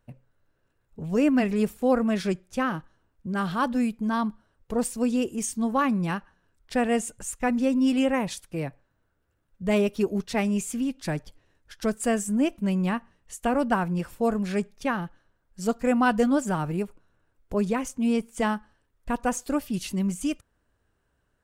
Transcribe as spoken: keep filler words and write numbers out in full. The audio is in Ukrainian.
Вимерлі форми життя нагадують нам про своє існування через скам'янілі рештки. Деякі учені свідчать, що це зникнення стародавніх форм життя, зокрема динозаврів, пояснюється катастрофічним зіткненням